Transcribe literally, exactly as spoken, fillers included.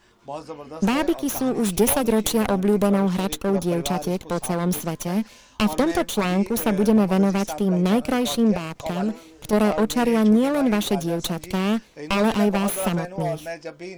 Bábiky sú už desaťročia obľúbenou hračkou dievčatiek po celom svete a v tomto článku sa budeme venovať tým najkrajším bábkam, ktoré očaria nielen vaše dievčatká, ale aj vás samotných.